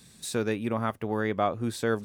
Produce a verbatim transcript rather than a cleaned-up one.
so that you don't have to worry about who served